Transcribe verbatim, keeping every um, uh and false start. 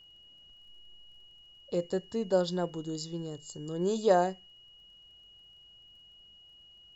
это ты должна буду извиняться но не я